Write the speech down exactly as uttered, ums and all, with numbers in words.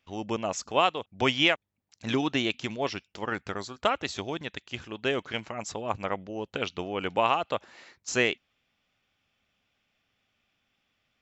глибина складу, бо є люди, які можуть творити результати. Сьогодні таких людей, окрім Франца Вагнера, було теж доволі багато. Це